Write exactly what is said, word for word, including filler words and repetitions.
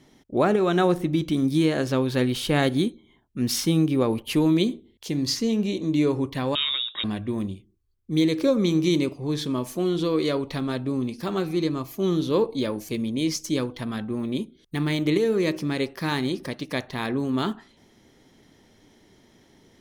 Wale wanaothibiti njia za uzalishaji, msingi wa uchumi, kimsingi ndio hutawala utamaduni. Mielekeo mingine kuhusu mafunzo ya utamaduni kama vile mafunzo ya ufeministi ya utamaduni na maendeleo ya Kimarekani katika taaluma